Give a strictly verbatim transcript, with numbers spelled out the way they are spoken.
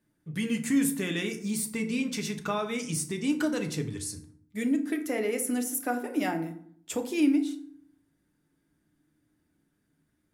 bin iki yüz T L'ye istediğin çeşit kahveyi istediğin kadar içebilirsin. Günlük kırk T L'ye sınırsız kahve mi yani? Çok iyiymiş.